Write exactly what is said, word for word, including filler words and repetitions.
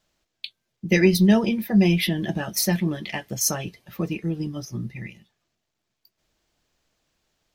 There is no information about settlement at the site for the early Muslim period.